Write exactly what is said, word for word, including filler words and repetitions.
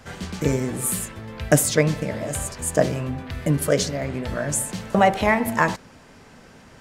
is a string theorist studying inflationary universe. My parents actually